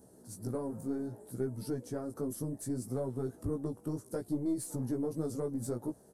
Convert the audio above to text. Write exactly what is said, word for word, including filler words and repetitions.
Zdrowy tryb życia, konsumpcję zdrowych produktów w takim miejscu, gdzie można zrobić zakup.